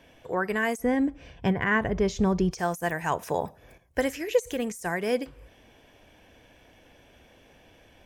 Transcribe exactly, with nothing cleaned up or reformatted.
organize them, and add additional details that are helpful. But if you're just getting started,